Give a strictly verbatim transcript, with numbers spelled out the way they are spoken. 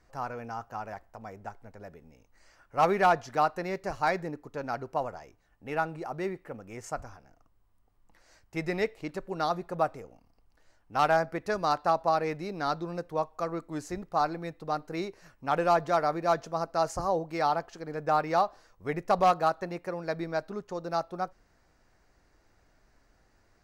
තාර වෙන ආකාරයක් තමයි දක්නට ලැබෙන්නේ. රවිරාජ් ඝාතනයේට හය දිනකට නඩු පවරයි නිරංගි අබේවික්‍රමගේ සටහන. තිදෙනෙක් හිටපු නාවික බටයුන්. නාරායන්පිට මාතාපාරයේදී නාදුරන තුවක්කරුවෙකු විසින් පාර්ලිමේන්තු මන්ත්‍රී නඩරාජා රවිරාජ් මහතා සහ ඔහුගේ ආරක්ෂක නිලධාරියා වෙඩි තබා ඝාතනය කරනු ලැබීම ඇතුළු චෝදනා තුනක්